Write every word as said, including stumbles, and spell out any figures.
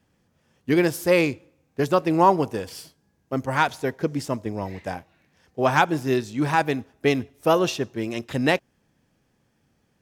You're going to say, there's nothing wrong with this, when perhaps there could be something wrong with that. But what happens is you haven't been fellowshipping and connecting